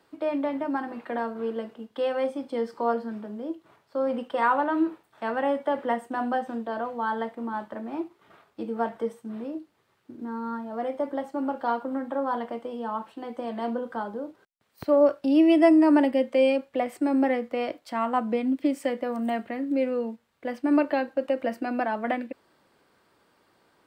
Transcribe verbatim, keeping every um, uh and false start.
ఏంటంటే మనం ఇక్కడ వీళ్ళకి కేవైసీ చేసుకోవాల్సి ఉంటుంది. సో ఇది కేవలం ఎవరైతే ప్లస్ మెంబర్స్ ఉంటారో వాళ్ళకి మాత్రమే ఇది వర్తిస్తుంది. ఎవరైతే ప్లస్ మెంబర్ కాకుండా ఉంటారో వాళ్ళకైతే ఈ ఆప్షన్ అయితే ఎనేబుల్ కాదు. సో ఈ విధంగా మనకైతే ప్లస్ మెంబర్ అయితే చాలా బెనిఫిట్స్ అయితే ఉన్నాయి ఫ్రెండ్స్. మీరు ప్లస్ మెంబర్ కాకపోతే ప్లస్ మెంబర్ అవ్వడానికి